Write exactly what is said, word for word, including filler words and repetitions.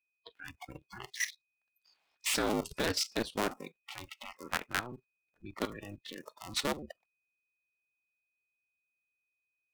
So that's that's what we're trying to tackle right now. We go ahead and clear the console.